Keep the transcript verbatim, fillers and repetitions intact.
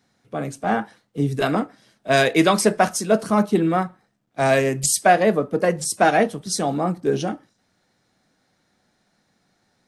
pas un expert, évidemment. Euh, et donc, cette partie-là, tranquillement, euh, disparaît, va peut-être disparaître, surtout si on manque de gens.